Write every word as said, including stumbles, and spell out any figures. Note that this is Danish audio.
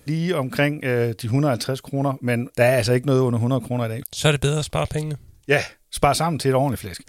lige omkring øh, de et hundrede og halvtreds kroner, men der er altså ikke noget under hundrede kroner i dag. Så er det bedre at spare pengene. Ja, spare sammen til et ordentligt flæsk.